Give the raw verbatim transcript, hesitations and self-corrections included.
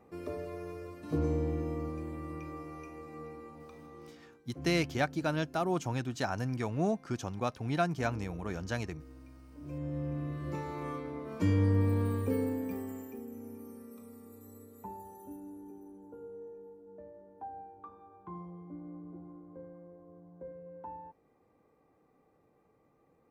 이때 계약 기간을 따로 정해두지 않은 경우 그 전과 동일한 계약 내용으로 연장이 됩니다.